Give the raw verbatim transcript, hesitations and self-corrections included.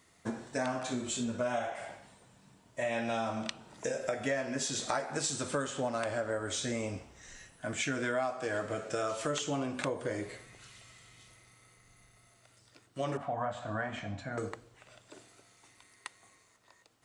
down tubes in the back. And um, again, this is I, this is the first one I have ever seen. I'm sure they're out there, but the first one in Copiague. Wonderful restoration too.